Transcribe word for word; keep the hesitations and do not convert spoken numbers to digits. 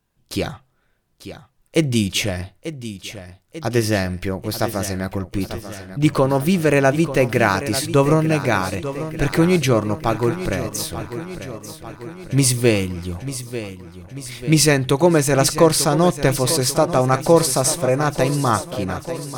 chi ha, chi ha. E dice, e dice, ad esempio, questa frase mi ha colpito, dicono vivere la vita è gratis, dovrò negare, perché ogni giorno pago il prezzo. Mi sveglio, mi sento come se la scorsa notte fosse stata una corsa sfrenata in macchina,